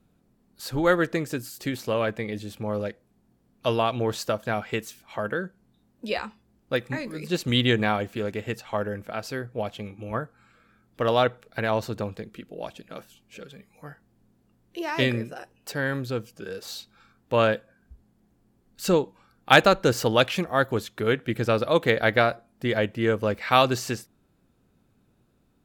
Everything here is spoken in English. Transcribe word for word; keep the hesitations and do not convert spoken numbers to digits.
So whoever thinks it's too slow, I think it's just more like a lot more stuff now hits harder. Yeah. Like just media now, I feel like it hits harder and faster watching more. But a lot of, and I also don't think people watch enough shows anymore. Yeah, I in agree with that. In terms of this. But so I thought the selection arc was good because I was like, okay, I got the idea of like how the system